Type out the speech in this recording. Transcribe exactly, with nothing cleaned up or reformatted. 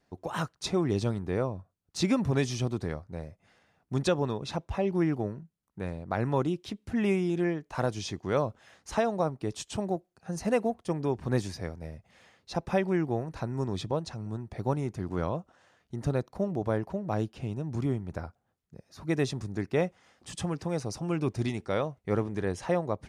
꽉 채울 예정인데요. 지금 보내주셔도 돼요. 네, 문자번호 샵팔구일공, 네, 말머리 키플리를 달아주시고요. 사연과 함께 추천곡 한 세네 곡 정도 보내주세요. 네, 샵팔구일공, 단문 오십 원, 장문 백 원이 들고요. 인터넷 콩, 모바일 콩, 마이케이는 무료입니다. 네, 소개되신 분들께 추첨을 통해서 선물도 드리니까요. 여러분들의 사연과